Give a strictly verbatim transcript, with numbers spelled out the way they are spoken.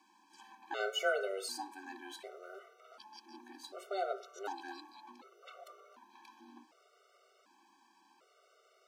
I'm sure there's something they just got there. Okay, so if we have a...